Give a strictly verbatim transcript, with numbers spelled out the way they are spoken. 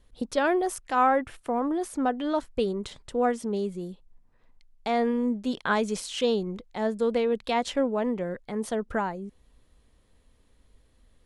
He turned a scarred, formless muddle of paint towards Maisie, and the eyes strained as though they would catch her wonder and surprise.